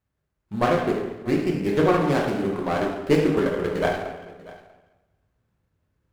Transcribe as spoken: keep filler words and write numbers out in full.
மடத்தில் வீட்டின் எஜமானியாக இருக்குமாறு கேட்டுக் கொள்ளப்படுகிறார்.